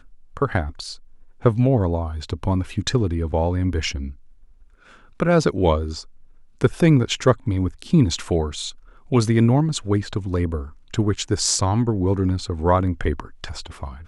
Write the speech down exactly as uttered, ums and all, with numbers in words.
perhaps, have moralized upon the futility of all ambition. But as it was, the thing that struck me with keenest force was the enormous waste of labor to which this somber wilderness of rotting paper testified.